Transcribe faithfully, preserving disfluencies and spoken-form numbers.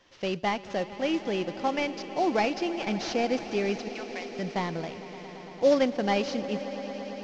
feedback, so please leave a comment or rating and share this series with your friends and family. All information is